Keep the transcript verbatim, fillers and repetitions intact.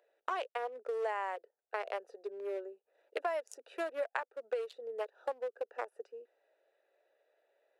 I am glad, I answered demurely, if I have secured your approbation in that humble capacity.